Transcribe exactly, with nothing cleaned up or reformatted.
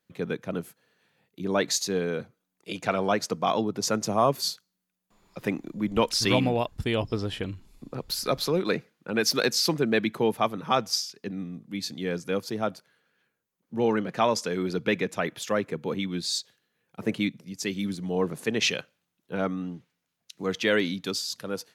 that kind of he likes to he kind of likes to battle with the centre halves. I think we've not seen Rommel up the opposition. Absolutely, and it's it's something maybe Cove haven't had in recent years. They obviously had Rory McAllister, who was a bigger type striker, but he was, I think he you'd say he was more of a finisher. Um, whereas Jerry, he does kind of